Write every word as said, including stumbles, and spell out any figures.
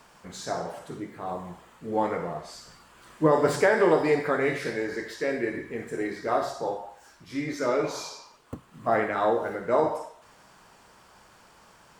himself to become one of us. Well, the scandal of the incarnation is extended in today's gospel. Jesus, by now an adult,